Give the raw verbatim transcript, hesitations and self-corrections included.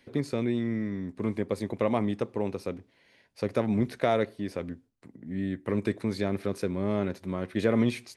Pensando em, por um tempo, assim, comprar marmita pronta, sabe? Só que tava muito caro aqui, sabe? E pra não ter que cozinhar no final de semana e tudo mais. Porque geralmente